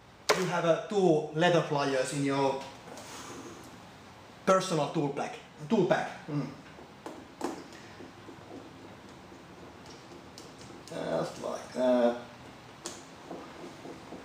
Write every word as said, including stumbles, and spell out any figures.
you have uh, two leather pliers in your personal tool pack. Tool pack. Mm. Just like that.